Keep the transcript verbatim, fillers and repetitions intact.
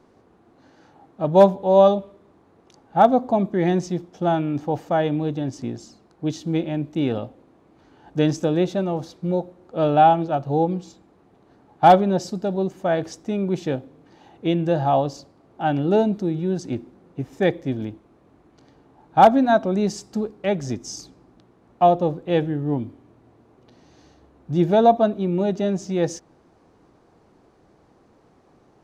Above all, have a comprehensive plan for fire emergencies, which may entail the installation of smoke alarms at homes, having a suitable fire extinguisher in the house, and learn to use it effectively. Having at least two exits out of every room. Develop an emergency escape